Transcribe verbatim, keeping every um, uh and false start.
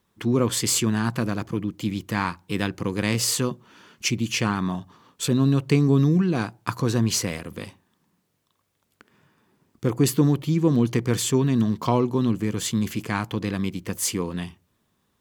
cultura ossessionata dalla produttività e dal progresso, ci diciamo: se non ne ottengo nulla, a cosa mi serve? Per questo motivo molte persone non colgono il vero significato della meditazione.